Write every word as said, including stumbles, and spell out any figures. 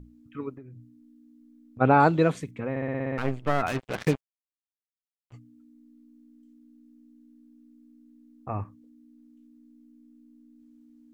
قلت له مدير. ما انا عندي نفس الكلام. عايز بقى عايز اخر. اه